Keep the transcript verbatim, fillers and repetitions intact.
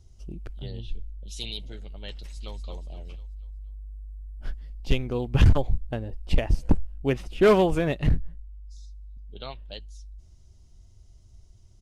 Sleep. Yeah, sure. I've seen the improvement I made to the snow column area. Jingle bell and a chest with shovels in it. We don't have beds.